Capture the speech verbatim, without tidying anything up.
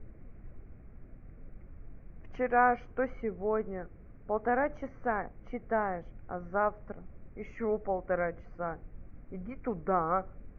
Вчера, что сегодня? Полтора часа читаешь, а завтра еще полтора часа. Иди туда.